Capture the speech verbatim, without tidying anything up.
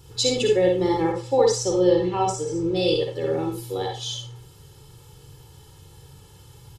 gingerbread men are forced to live in houses made of their own flesh.